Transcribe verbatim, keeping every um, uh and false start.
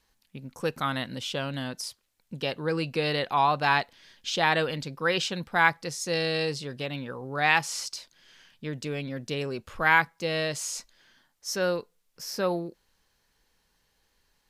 You can click on it in the show notes. Get really good at all that shadow integration practices. You're getting your rest. You're doing your daily practice. So, so